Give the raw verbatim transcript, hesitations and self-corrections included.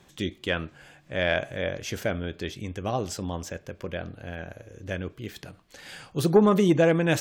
stycken eh, tjugofem minuters intervall som man sätter på den, eh, den uppgiften. Och så går man vidare med nästa